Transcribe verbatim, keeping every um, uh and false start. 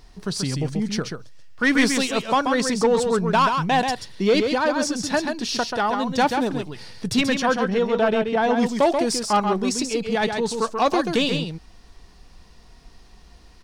foreseeable future. future. Previously, Previously, if fundraising goals were not met, the A P I was intended to shut down indefinitely. The team in charge of Halo dot A P I will be focused on releasing A P I tools for other games